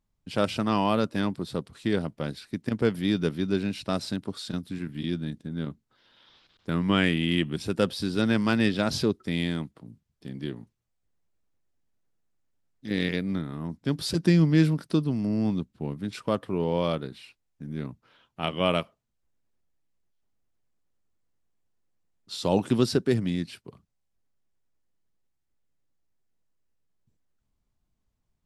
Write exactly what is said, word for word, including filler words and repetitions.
Já acha na hora tempo, sabe por quê, rapaz? Que tempo é vida, a vida a gente está a cem por cento de vida, entendeu? Tamo aí, você tá precisando é manejar seu tempo, entendeu? É, não, tempo você tem o mesmo que todo mundo, pô, vinte e quatro horas, entendeu? Agora, só o que você permite, pô.